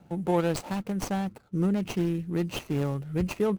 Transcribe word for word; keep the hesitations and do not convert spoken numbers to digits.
borders Hackensack, Moonachie, Ridgefield, Ridgefield